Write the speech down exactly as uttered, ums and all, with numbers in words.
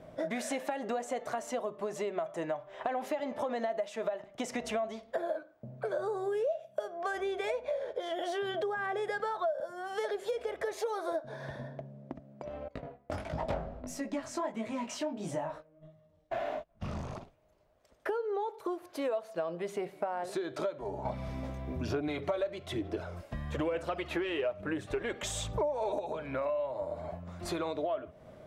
Bucéphale doit s'être assez reposé maintenant. Allons faire une promenade à cheval. Qu'est-ce que tu en dis? euh, euh, Oui, euh, bonne idée. Je, je dois aller d'abord euh, vérifier quelque chose. Ce garçon a des réactions bizarres. Comment trouves-tu Orsland, Bucéphale? C'est très beau. Je n'ai pas l'habitude. Tu dois être habitué à plus de luxe. Oh non, c'est l'endroit le